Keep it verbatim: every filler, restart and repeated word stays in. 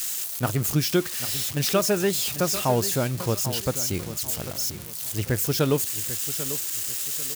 Nach dem Frühstück entschloss er sich, das Haus für einen kurzen Spaziergang zu verlassen. Sich bei frischer Luft